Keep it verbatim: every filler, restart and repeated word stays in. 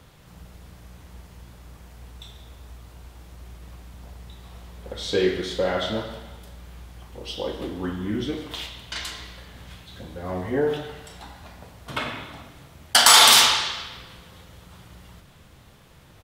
I saved this fastener. Most likely reuse it. Let's come down here.